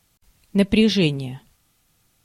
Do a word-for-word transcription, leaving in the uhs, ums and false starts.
Напряжение.